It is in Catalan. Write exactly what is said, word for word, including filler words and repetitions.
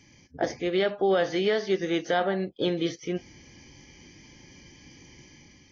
Escrivia poesies i utilitzava indistintament